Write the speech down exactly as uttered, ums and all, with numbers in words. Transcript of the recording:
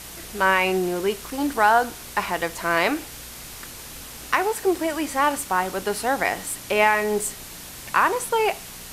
my newly cleaned rug ahead of time, I was completely satisfied with the service, and honestly,